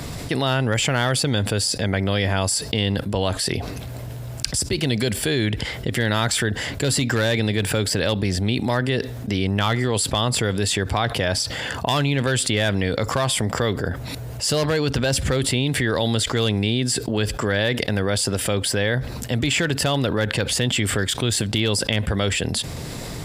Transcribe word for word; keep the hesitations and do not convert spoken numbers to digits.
Line, Restaurant Iris in Memphis, and Magnolia House in Biloxi. Speaking of good food, if you're in Oxford, go see Greg and the good folks at L B's Meat Market, the inaugural sponsor of this year's podcast, on University Avenue, across from Kroger. Celebrate with the best protein for your Ole Miss grilling needs with Greg and the rest of the folks there. And be sure to tell them that Red Cup sent you for exclusive deals and promotions.